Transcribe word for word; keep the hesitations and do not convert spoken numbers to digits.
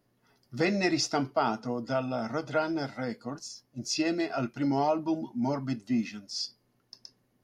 Venne ristampato dalla Roadrunner Records insieme al primo album Morbid Visions.